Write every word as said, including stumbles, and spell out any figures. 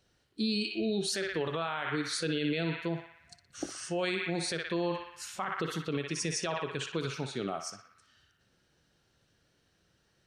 E o setor da água e do saneamento foi um setor, de facto, absolutamente essencial para que as coisas funcionassem.